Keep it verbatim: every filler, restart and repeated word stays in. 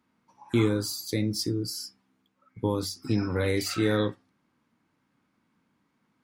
Here census was in racial